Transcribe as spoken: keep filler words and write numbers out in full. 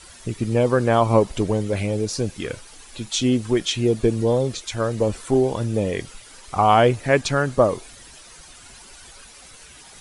He could never now hope to win the hand of Cynthia, to achieve which he had been willing to turn both fool and knave. Ay, had turned both.